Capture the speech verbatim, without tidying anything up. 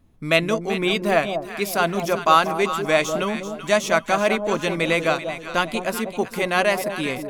ਮੈਨੂੰ ਉਮੀਦ ਹੈ ਕਿ ਸਾਨੂੰ ਜਾਪਾਨ ਵਿੱਚ ਵੈਸ਼ਨੋ ਜਾਂ ਸ਼ਾਕਾਹਾਰੀ ਭੋਜਨ ਮਿਲੇਗਾ ਤਾਂ ਕਿ ਅਸੀਂ ਭੁੱਖੇ ਨਾ ਰਹਿ ਸਕੀਏ।